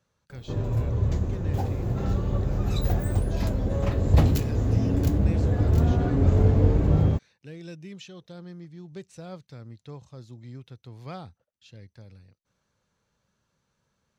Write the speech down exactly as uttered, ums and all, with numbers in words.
כאשר גנטי לילדים שאותם הם הביאו בצוותא מתוך הזוגיות הטובה שהייתה להם.